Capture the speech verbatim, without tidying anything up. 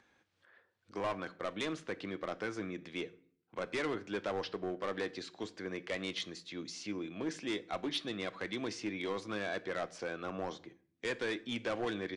Главных проблем с такими протезами две. Во-первых, для того, чтобы управлять искусственной конечностью силой мысли, обычно необходима серьезная операция на мозге. Это и довольно